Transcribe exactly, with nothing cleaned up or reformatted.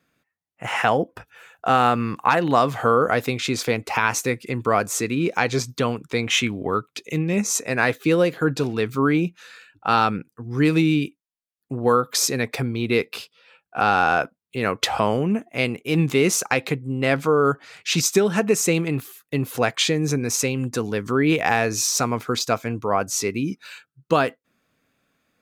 help. Um, I love her. I think she's fantastic in Broad City. I just don't think she worked in this. And I feel like her delivery um, really works in a comedic, uh, you know, tone. And in this, I could never, she still had the same inf- inflections and the same delivery as some of her stuff in Broad City, but